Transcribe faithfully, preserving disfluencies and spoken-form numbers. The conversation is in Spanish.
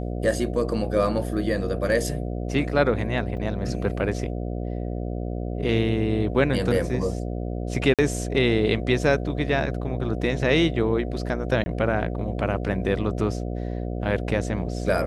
y así pues como que vamos fluyendo, ¿te parece? Sí, claro, genial, genial, me super parece. Eh, bueno, Bien, bien, entonces, pues. si quieres, eh, empieza tú que ya como que lo tienes ahí, yo voy buscando también para, como para aprender los dos, a ver qué hacemos. Claro.